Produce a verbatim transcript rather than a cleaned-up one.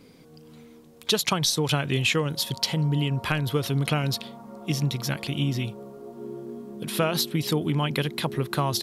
Just trying to sort out the insurance for ten million pounds worth of McLarens isn't exactly easy. At first, we thought we might get a couple of cars